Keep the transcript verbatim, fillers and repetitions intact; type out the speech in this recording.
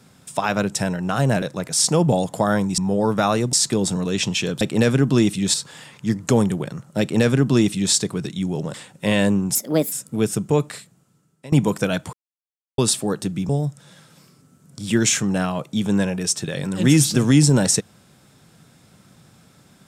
five out of ten or nine at it, like a snowball, acquiring these more valuable skills and relationships. Like inevitably, if you just, you're going to win. Like inevitably, if you just stick with it, you will win. And with with the book, any book that I put is for it to be more years from now, even than it is today. And the reason the reason I say